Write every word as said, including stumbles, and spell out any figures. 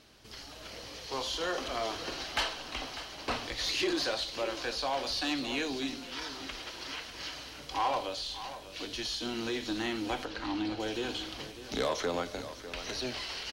Well, sir, uh, excuse us, but if it's all the same to you, we, all of us, would just soon leave the name Leprechaun the way it is. You all feel like that? Yes, sir.